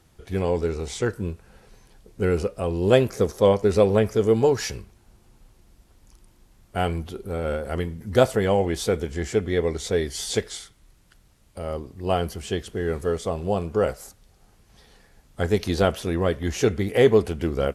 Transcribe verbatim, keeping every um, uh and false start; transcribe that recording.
You know, there's a certain, there's a length of thought, there's a length of emotion. And, uh, I mean, Guthrie always said that you should be able to say six uh, lines of Shakespearean verse on one breath. I think he's absolutely right. You should be able to do that.